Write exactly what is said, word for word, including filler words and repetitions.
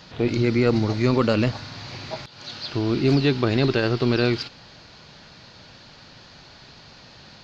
तो ये भी अब मुर्गियों को डालें। तो ये मुझे एक भाई ने बताया था, तो मेरा